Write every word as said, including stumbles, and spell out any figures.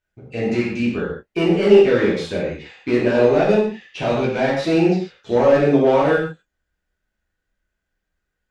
and dig deeper in any area of study, be it nine eleven, childhood vaccines, fluoride in the water,